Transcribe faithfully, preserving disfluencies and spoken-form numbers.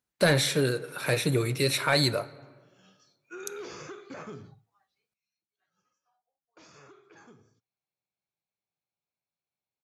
但是还是有一些差异的。